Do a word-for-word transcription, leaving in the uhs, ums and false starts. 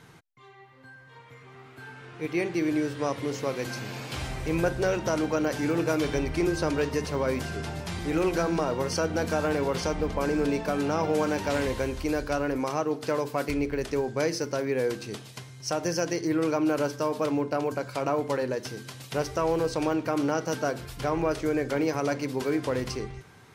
ATN TV ન્યૂઝમાં આપનું સ્વાગત છે। હિંમતનગર તાલુકાના ઇલોલ ગામે ગંદકીનું સામ્રાજ્ય છવાયું છે। ઇલોલ ગામમાં વરસાદના કારણે વરસાદનો પાણીનો નિકાલ ના હોવાના કારણે ગંદકીના કારણે મહારોગચાળો ફાટી નીકળે તેવો ભય સતાવી રહ્યો છે। સાથે સાથે ઇલોલ ગામના રસ્તાઓ પર મોટા મોટા ખાડાઓ પડેલા છે। રસ્તાઓનો સમાન કામ ના થતાં ગામવાસીઓને ઘણી હાલાકી ભોગવવી પડે છે।